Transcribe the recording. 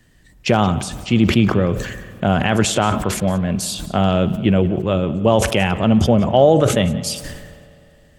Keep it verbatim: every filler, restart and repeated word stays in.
jobs, G D P growth, uh, average stock performance, uh, you know, uh, wealth gap, unemployment, all the things.